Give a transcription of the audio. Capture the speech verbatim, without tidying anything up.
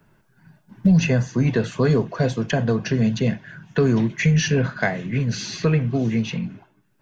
目前服役的所有快速战斗支援舰都由军事海运司令部运行。